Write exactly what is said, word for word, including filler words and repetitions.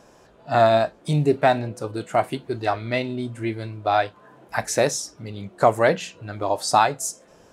uh, independent of the traffic, but they are mainly driven by access, meaning coverage, number of sites,